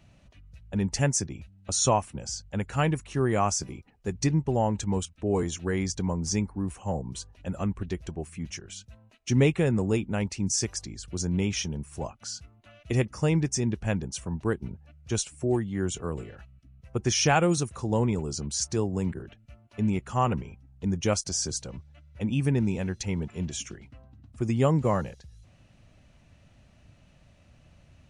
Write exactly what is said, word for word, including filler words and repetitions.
An intensity, a softness, and a kind of curiosity that didn't belong to most boys raised among zinc-roof homes and unpredictable futures. Jamaica in the late nineteen sixties was a nation in flux. It had claimed its independence from Britain just four years earlier. But the shadows of colonialism still lingered, in the economy, in the justice system, and even in the entertainment industry. For the young Garnet,